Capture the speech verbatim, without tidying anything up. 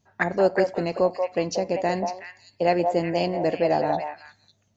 Ardo ekoizpeneko prentsaketan erabiltzen den berbera da.